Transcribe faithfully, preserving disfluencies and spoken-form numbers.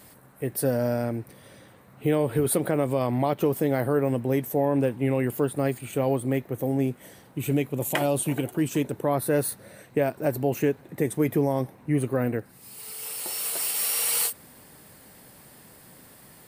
It's, um, you know, it was some kind of a macho thing I heard on the Blade forum that, you know, your first knife you should always make with only, you should make with a file so you can appreciate the process. Yeah, that's bullshit. It takes way too long. Use a grinder.